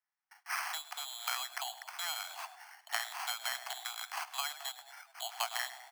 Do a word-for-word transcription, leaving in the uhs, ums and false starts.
Simple, very complex, and so they can be exploited or fucking